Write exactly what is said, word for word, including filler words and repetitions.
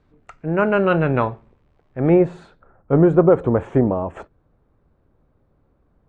No, no, no, no, no. Εμείς, εμείς δεν πέφτουμε θύμα αυτού.